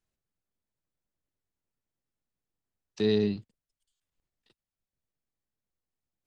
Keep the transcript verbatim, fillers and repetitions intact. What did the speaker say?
Sei.